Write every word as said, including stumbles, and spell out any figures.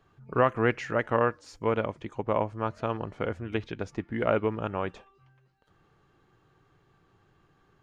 Rock Ridge Records wurde auf die Gruppe aufmerksam und veröffentlichte das Debütalbum erneut.